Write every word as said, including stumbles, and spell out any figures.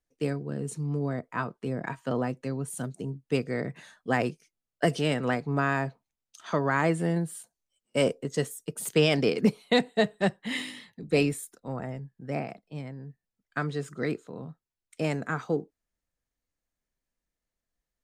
there was more out there. I felt like there was something bigger. Like, again, like my horizons, it, it just expanded based on that. And I'm just grateful. And I hope